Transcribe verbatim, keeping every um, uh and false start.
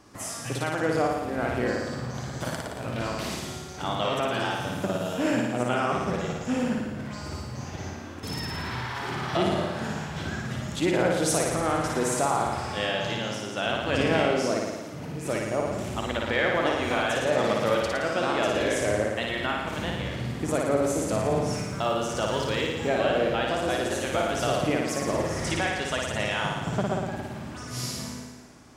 The timer goes off and you're not here. I don't know. I don't know what's going to happen, but uh, I don't know. Uh-oh. Gino's just like hung on to this stock. Yeah, Gino says, I don't play the Gino's like, he's like, nope. I'm going to bear one of you guys, I'm going to throw a turnip at the other, today, and you're not coming in here. He's like, oh, this is doubles? Oh, this is doubles? Wait. Yeah, what? Wait. I just, I just entered by myself. P M singles. T-Mac just likes to hang out.